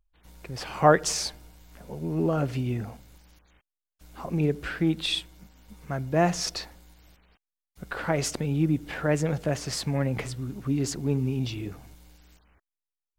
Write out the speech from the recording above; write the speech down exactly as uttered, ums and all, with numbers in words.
Give us hearts that will love you. Help me to preach my best. But Christ, may you be present with us this morning because we, we just, we need you.